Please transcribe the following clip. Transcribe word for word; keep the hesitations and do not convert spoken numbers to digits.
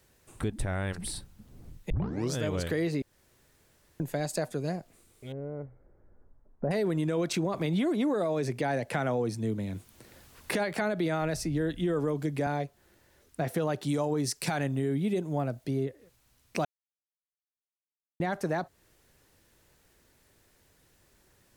Good times. Anyway. That was crazy. And fast after that. Yeah. But hey, when you know what you want, man, you you were always a guy that kind of always knew, man. Kind of be honest, you're you're a real good guy. I feel like you always kind of knew. You didn't want to be like. And after that.